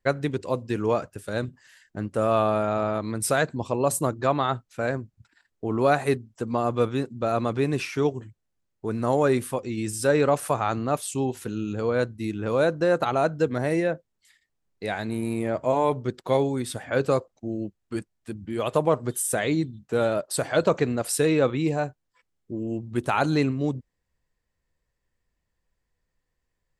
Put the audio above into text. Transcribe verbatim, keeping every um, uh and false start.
الحاجات دي بتقضي الوقت، فاهم؟ انت من ساعة ما خلصنا الجامعة، فاهم؟ والواحد ما بي- بقى ما بين الشغل وان هو يف... ازاي يرفه عن نفسه في الهوايات دي. الهوايات ديت على قد ما هي يعني اه بتقوي صحتك وبت... بيعتبر بتساعد آه، صحتك النفسية بيها، وبتعلي المود